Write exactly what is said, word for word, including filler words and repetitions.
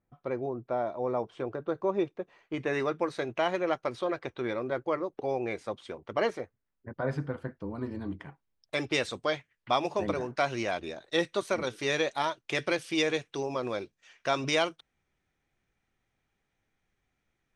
pregunta o la opción que tú escogiste y te digo el porcentaje de las personas que estuvieron de acuerdo con esa opción. ¿Te parece? Me parece perfecto, buena dinámica. Empiezo, pues. Vamos con Venga. preguntas diarias. Esto se refiere a ¿qué prefieres tú, Manuel? ¿Cambiar